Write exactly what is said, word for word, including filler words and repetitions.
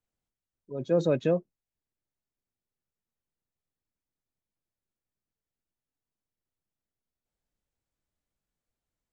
सोचो सोचो।